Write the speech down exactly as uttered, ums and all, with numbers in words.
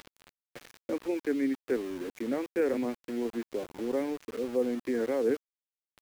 În funcție Ministerului de Finanțe, a rămas în vizita Guranus, Valentin Radev,